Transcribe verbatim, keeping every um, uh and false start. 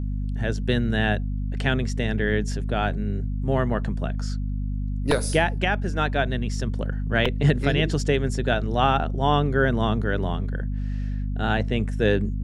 has been that accounting standards have gotten more and more complex. Yes. Ga- GAAP has not gotten any simpler, right? And financial mm-hmm. statements have gotten lo- longer and longer and longer. Uh, I think the